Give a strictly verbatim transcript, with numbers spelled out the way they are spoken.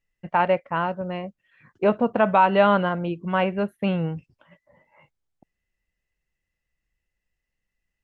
é caro, né? Eu tô trabalhando, amigo, mas assim,